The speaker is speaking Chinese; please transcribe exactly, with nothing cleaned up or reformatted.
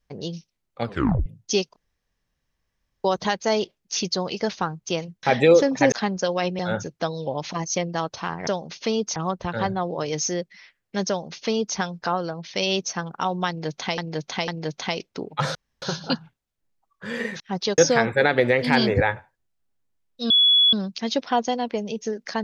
反应，OK，结果他在其中一个房间，他就甚至看着外面样子等我发现到他，这种非常，然后他看到我也是那种非常高冷、非常傲慢的态的态的态度，他就就躺在那边这样看你啦。嗯嗯，他就趴在那边一直看。